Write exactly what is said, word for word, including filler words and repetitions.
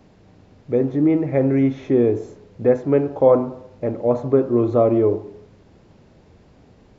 Benjamin Henry Sheares Desmond Kon and Osbert Rozario